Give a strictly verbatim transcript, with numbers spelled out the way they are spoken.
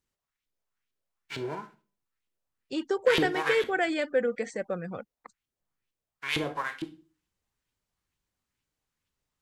Mira, Y tú ay, cuéntame por qué hay aquí, por allá en Perú que sepa mejor. mira, por aquí